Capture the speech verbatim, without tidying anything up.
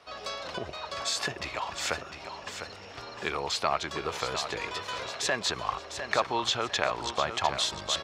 Oh, steady on, steady on, steady. It all started with a first date. Sensimar, Couples Hotels by Thompson's.